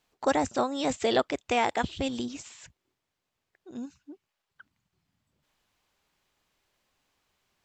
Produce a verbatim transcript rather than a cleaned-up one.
corazón y hacer lo que te haga feliz. Ujú.